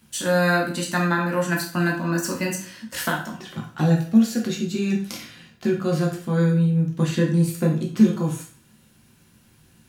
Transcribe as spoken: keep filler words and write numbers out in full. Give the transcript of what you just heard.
czy gdzieś tam mamy różne wspólne pomysły, więc trwa to. Trwa. Ale w Polsce to się dzieje tylko za Twoim pośrednictwem i tylko w